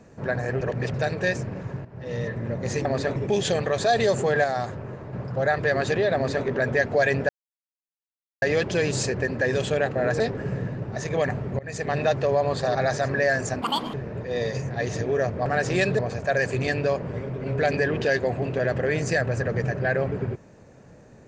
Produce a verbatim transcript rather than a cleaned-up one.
planes de protestantes. Eh, lo que sí la moción puso en Rosario fue la, por amplia mayoría, la moción que plantea cuarenta y ocho y setenta y dos horas para la C. Así que bueno, con ese mandato vamos a, a la asamblea en Santa Fe. Eh, ahí seguro, la semana siguiente vamos a estar definiendo un plan de lucha del conjunto de la provincia. Me parece lo que está claro